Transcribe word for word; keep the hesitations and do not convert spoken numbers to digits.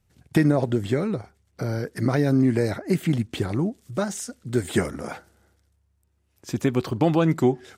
ténor de viol, euh, et Marianne Muller et Philippe Pierlot, basse de viol. C'était votre bonbonne co.